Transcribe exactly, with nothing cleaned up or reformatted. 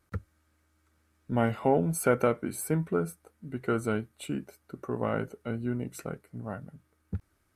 My home setup is simplest because I cheat to provide a Unix-like environment.